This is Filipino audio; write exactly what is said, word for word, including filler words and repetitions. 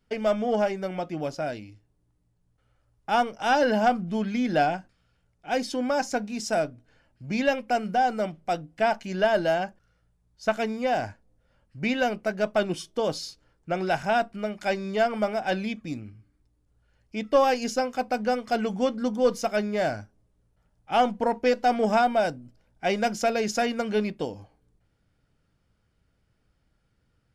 ay mamuhay ng matiwasay. Ang alhamdulillah ay sumasagisag bilang tanda ng pagkakilala sa Kanya bilang tagapanustos ng lahat ng Kanyang mga alipin. Ito ay isang katagang kalugod-lugod sa Kanya. Ang Propeta Muhammad ay nagsalaysay ng ganito: